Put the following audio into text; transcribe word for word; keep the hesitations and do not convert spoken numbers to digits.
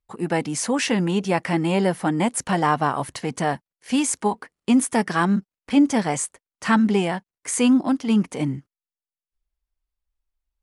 über die Social-Media-Kanäle von Netzpalava auf Twitter, Facebook, Instagram, Pinterest, Tumblr, Xing und LinkedIn.